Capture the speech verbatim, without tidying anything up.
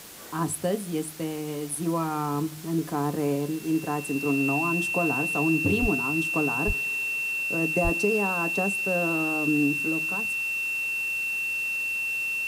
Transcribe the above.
Astăzi este ziua în care intrați într-un nou an școlar sau în primul an școlar. De aceea această locație